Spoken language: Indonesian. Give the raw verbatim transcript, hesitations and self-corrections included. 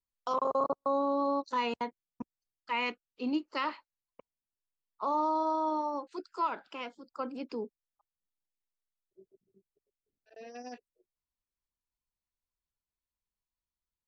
Oh, kayak kayak ini kah? Oh, food court, kayak food court gitu. Hmm.